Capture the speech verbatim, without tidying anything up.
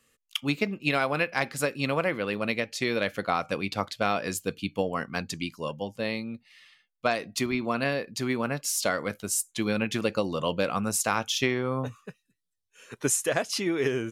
we can, you know, I want to, because you know what I really want to get to that I forgot that we talked about is the people weren't meant to be global thing. But do we want to, do we want to start with this? Do we want to do like a little bit on the statue? The statue is